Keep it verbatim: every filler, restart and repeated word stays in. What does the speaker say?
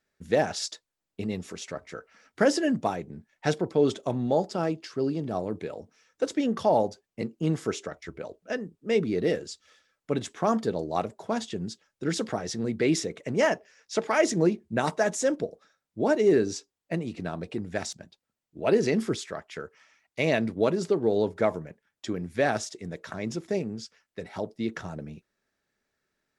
invest in infrastructure. President Biden has proposed a multi-trillion dollar bill that's being called an infrastructure bill, and maybe it is, but it's prompted a lot of questions that are surprisingly basic, and yet surprisingly not that simple. What is an economic investment? What is infrastructure? And what is the role of government to invest in the kinds of things that help the economy?